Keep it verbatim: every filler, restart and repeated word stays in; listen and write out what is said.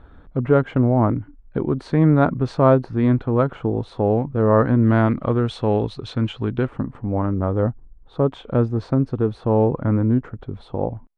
Objection one. It would seem that besides the intellectual soul, there are in man other souls essentially different from one another, such as the sensitive soul and the nutritive soul.